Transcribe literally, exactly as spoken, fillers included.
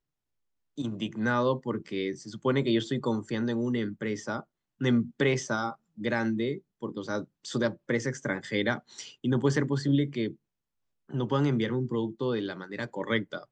indignado porque se supone que yo estoy confiando en una empresa, una empresa grande, porque, o sea, es una empresa extranjera, y no puede ser posible que no puedan enviarme un producto de la manera correcta.